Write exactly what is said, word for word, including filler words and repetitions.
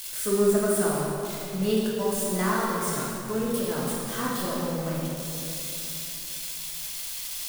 Fools of a song, make us loud and start breaking up, touch your own way.